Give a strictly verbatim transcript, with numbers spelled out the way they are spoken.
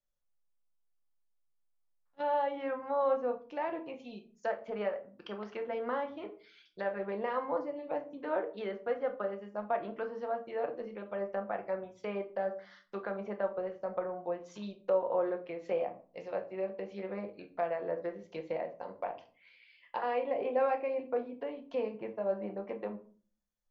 Ay, hermoso. Claro que sí. Sa- Sería que busques la imagen, la revelamos en el bastidor y después ya puedes estampar. Incluso ese bastidor te sirve para estampar camisetas, tu camiseta o puedes estampar un bolsito o lo que sea. Ese bastidor te sirve y para las veces que sea estampar. Ay, la, y la vaca y el pollito, ¿y qué, qué estabas viendo? ¿Qué te